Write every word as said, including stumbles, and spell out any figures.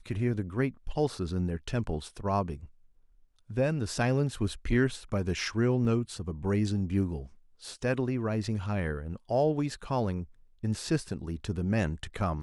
could hear the great pulses in their temples throbbing. Then the silence was pierced by the shrill notes of a brazen bugle, steadily rising higher and always calling insistently to the men to come.